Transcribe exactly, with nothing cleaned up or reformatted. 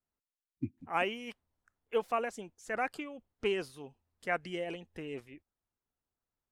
Aí eu falei assim, será que o peso que a de Ellen teve